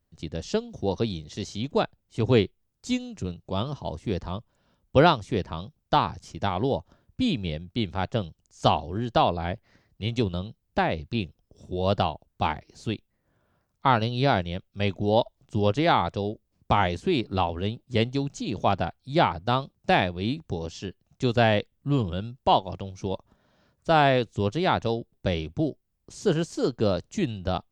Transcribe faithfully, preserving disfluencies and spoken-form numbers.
己的生活和饮食习惯，学会精准管好血糖，不让血糖大起大落，避免并发症早日到来，您就能带病活到百岁。二零一二年，美国佐治亚州百岁老人研究计划的亚当·戴维博士就在论文报告中说，在佐治亚州北部四十四个郡的